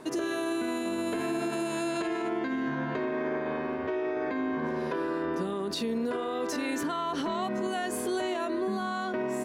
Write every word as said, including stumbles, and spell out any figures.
Don't you notice how hopelessly I'm lost?